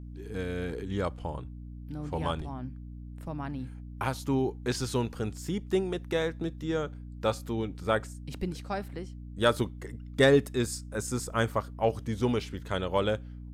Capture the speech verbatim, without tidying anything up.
äh, Liaporn. No for money. For money. Hast du, ist es so ein Prinzipding mit Geld mit dir, dass du sagst... Ich bin nicht käuflich. Ja, so Geld ist, es ist einfach, auch die Summe spielt keine Rolle.